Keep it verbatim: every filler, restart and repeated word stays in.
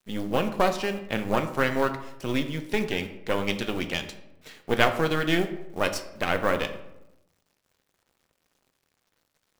Give you one question and one framework to leave you thinking going into the weekend. Without further ado, let's dive right in.